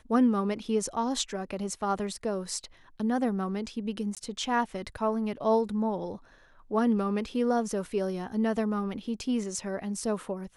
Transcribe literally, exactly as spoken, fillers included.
One moment he is awestruck at his father's ghost, another moment he begins to chaff it, calling it old mole. One moment he loves Ophelia, another moment he teases her, and so forth.